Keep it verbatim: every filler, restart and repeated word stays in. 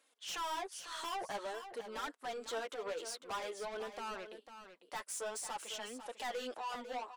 Charles, however, did not venture to race by his own authority, taxes sufficient for carrying on war.